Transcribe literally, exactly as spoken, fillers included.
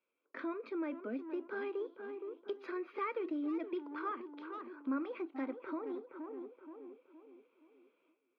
Come to my birthday party? It's on Saturday in the big park. Mommy has got a pony.